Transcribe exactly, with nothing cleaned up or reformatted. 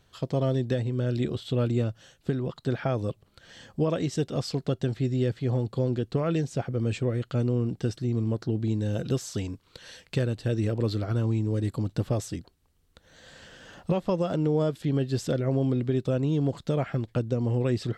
خطران الداهمان لأستراليا في الوقت الحاضر. ورئيسة السلطة التنفيذية في هونغ كونغ تعلن سحب مشروع قانون تسليم المطلوبين للصين. كانت هذه أبرز العناوين وليكم التفاصيل. رفض النواب في مجلس العموم البريطاني مقترحا قدمه رئيس